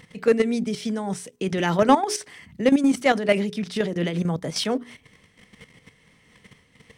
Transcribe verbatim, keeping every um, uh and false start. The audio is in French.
l'économie, des finances et de la relance, le ministère de l'Agriculture et de l'Alimentation